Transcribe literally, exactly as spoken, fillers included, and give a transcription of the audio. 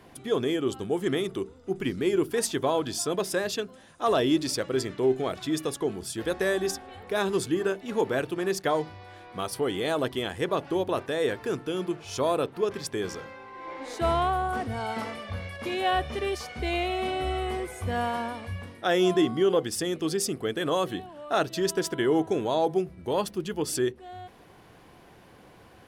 Pioneiros no movimento, o primeiro festival de Samba Session, a Laide se apresentou com artistas como Silvia Telles, Carlos Lira e Roberto Menescal. Mas foi ela quem arrebatou a plateia cantando Chora Tua Tristeza. Chora, que a tristeza... Ainda em mil novecentos e cinquenta e nove, a artista estreou com o álbum Gosto de Você.